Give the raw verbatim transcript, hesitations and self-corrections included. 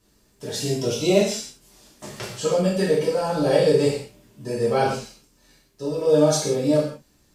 trescientos diez. Solamente le queda la L D de Deval. Todo lo demás que venía